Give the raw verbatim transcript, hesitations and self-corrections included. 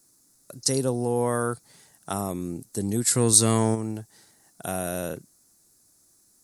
Datalore, um, the Neutral Zone, uh,